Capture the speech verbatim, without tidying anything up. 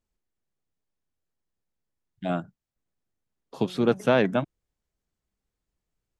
हाँ, खूबसूरत सा एकदम।